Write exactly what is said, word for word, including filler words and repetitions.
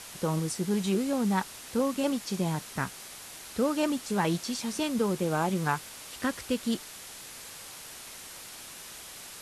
とを結ぶ重要な峠道であった。峠道は一車線道ではあるが、比較的